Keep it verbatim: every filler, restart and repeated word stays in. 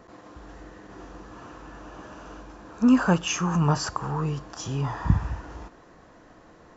не хочу в москву идти